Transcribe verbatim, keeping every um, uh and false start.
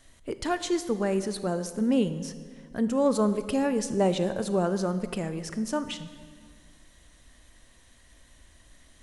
It touches the ways as well as the means, and draws on vicarious leisure as well as on vicarious consumption.